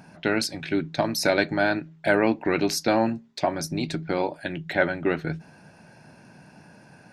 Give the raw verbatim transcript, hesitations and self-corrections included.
Actors include Tom Seligman, Errol Girdlestone, Thomas Netopil and Kevin Griffith.